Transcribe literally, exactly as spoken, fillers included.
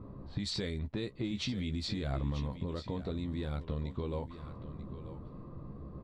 Si sente e i civili si armano, lo racconta l'inviato Nicolò.